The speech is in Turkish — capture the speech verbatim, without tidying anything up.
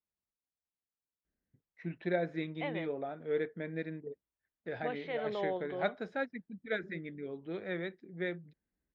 Kültürel zenginliği Evet. olan, öğretmenlerin de, eee, hani, Başarılı aşağı yukarı olduğu. hatta sadece kültürel zenginliği olduğu, evet ve